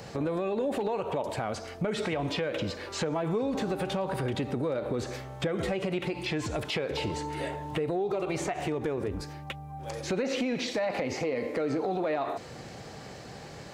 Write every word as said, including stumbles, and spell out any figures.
And there were an awful lot of clock towers, mostly on churches. So my rule to the photographer who did the work was, don't take any pictures of churches. Yeah. They've all got to be secular buildings. So this huge staircase here goes all the way up.